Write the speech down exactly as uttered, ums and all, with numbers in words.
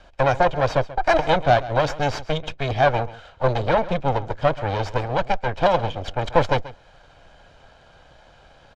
And I thought to myself, what kind of impact must this speech be having on the young people of the country as they look at their television screens? Of course, they